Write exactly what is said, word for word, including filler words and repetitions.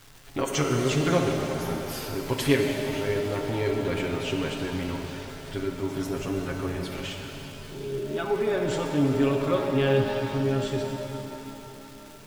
No w zeszłym tygodniu prezydent potwierdził, że jednak nie uda się zatrzymać terminu, który był wyznaczony na koniec września. Ja mówiłem już o tym wielokrotnie, ponieważ jest